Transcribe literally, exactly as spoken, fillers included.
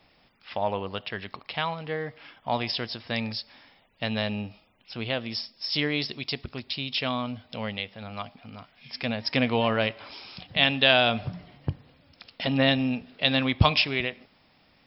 follow a liturgical calendar, all these sorts of things. And then, so we have these series that we typically teach on. Don't worry, Nathan, I'm not, I'm not, it's gonna, it's gonna go all right. And, uh, and then, and then we punctuate it